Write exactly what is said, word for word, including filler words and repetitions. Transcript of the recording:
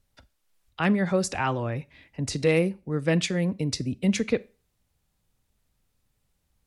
I'm your host, Alloy, and today we're venturing into the intricate